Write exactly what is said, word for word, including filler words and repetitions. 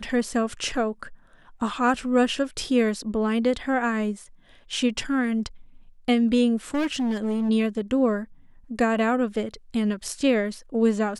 herself choke. A hot rush of tears blinded her eyes. She turned, and being fortunately near the door, got out of it and upstairs without